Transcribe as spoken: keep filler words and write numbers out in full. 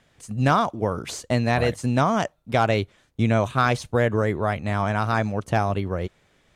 it's not worse, and that right. it's not got a, you know, high spread rate right now and a high mortality rate.